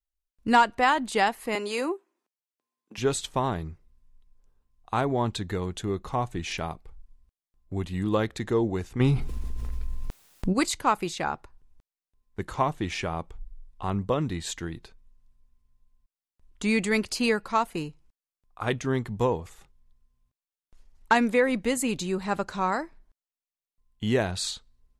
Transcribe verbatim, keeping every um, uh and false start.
Not bad, Jeff, and you? Just fine. I want to go to a coffee shop. Would you like to go with me? Which coffee shop? The coffee shop on Bundy Street. Do you drink tea or coffee? I drink both. I'm very busy. Do you have a car? Yes,